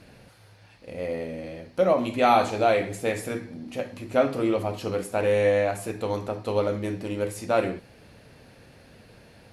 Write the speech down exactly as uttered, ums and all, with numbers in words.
Eh, però mi piace, dai, che stai stre- cioè, più che altro io lo faccio per stare a stretto contatto con l'ambiente universitario.